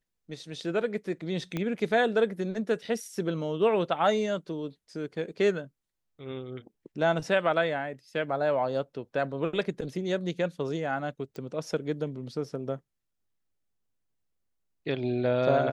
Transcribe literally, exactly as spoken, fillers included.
مش مش لدرجة كبير، مش كبير كفاية لدرجة ان انت تحس بالموضوع وتعيط وت... ك- كده. مم. لا انا صعب عليا عادي، صعب عليا وعيطت وبتاع. بقول لك التمثيل يا ابني كان فظيع، انا كنت متأثر جدا بالمسلسل ده. ال- ف انا